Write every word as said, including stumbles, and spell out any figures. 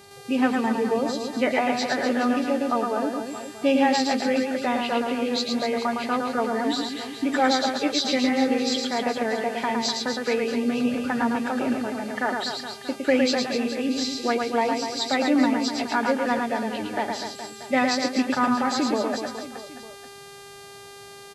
They have mandibles, their eggs are elongated oval. They has a great potential to use in biocontrol programs because of its generalist predator that hunts for prey in many economically important crops. It preys on aphids, whiteflies, spider mites, and other plant-damaging pests. Thus, it becomes possible